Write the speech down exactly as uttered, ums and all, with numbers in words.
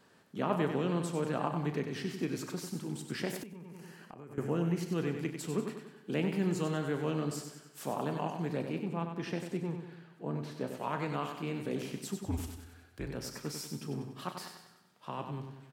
Ja, wir wollen uns heute Abend mit der Geschichte des Christentums beschäftigen, aber wir wollen nicht nur den Blick zurücklenken, sondern wir wollen uns vor allem auch mit der Gegenwart beschäftigen und der Frage nachgehen, welche Zukunft denn das Christentum hat, haben